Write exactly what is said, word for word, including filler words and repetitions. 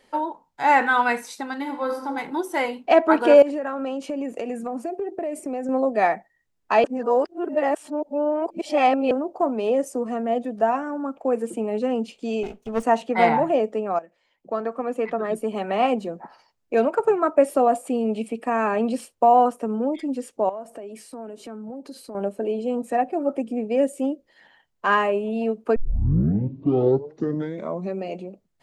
Eu- É, não, é sistema nervoso também. Não sei. É Agora, porque geralmente eles, eles vão sempre para esse mesmo lugar. Aí outro desce um que é meio no começo, o remédio dá uma coisa assim, né, gente, que, que você acha que vai é. morrer, tem hora. Quando eu comecei a tomar esse remédio, eu nunca fui uma pessoa assim de ficar indisposta, muito indisposta e sono, eu tinha muito sono. Eu falei, gente, será que eu vou ter que viver assim? Aí foi Gato, né? ao remédio.